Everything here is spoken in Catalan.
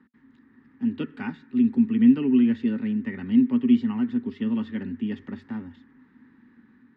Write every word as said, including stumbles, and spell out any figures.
En tot cas, l'incompliment de l'obligació de reintegrament pot originar l'execució de les garanties prestades.